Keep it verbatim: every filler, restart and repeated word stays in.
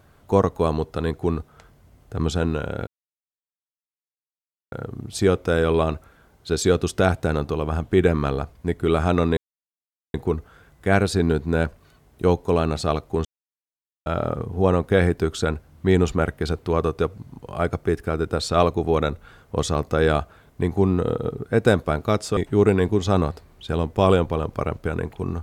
korkoa, mutta niin kuin tämmöisen äh, sijoittaja, jolla on se sijoitustähtäin on tuolla vähän pidemmällä, niin kyllä hän on niin, niin kuin kärsinyt ne joukkolainasalkkuun äh, huonon kehityksen, miinusmerkkiset tuotot jo aika pitkälti tässä alkuvuoden osalta ja niin kuin eteenpäin katsoa, juuri niin kuin sanot, siellä on paljon paljon parempia niin kuin